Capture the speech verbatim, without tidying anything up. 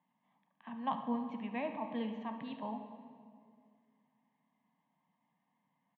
I'm not going to be very popular with some people.